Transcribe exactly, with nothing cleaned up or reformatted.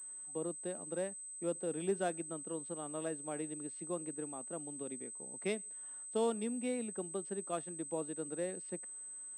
ಬರುತ್ತೆ, ಅಂದರೆ ಇವತ್ತು ರಿಲೀಸ್ ಆಗಿದ ನಂತರ ಒಂದ್ಸಲ ಅನಲೈಸ್ ಮಾಡಿ ನಿಮಗೆ ಸಿಗೋಂಗಿದ್ರೆ ಮಾತ್ರ ಮುಂದುವರಿಬೇಕು. ಓಕೆ, ಸೊ ನಿಮಗೆ ಇಲ್ಲಿ ಕಂಪಲ್ಸರಿ ಕಾಷನ್ ಡಿಪಾಸಿಟ್ ಅಂದರೆ ಸೆಕ್